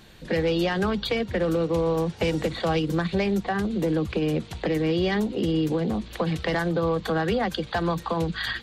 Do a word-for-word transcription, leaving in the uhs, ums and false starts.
Preveía anoche, pero luego empezó a ir más lenta de lo que preveían y bueno, pues esperando todavía. Aquí estamos con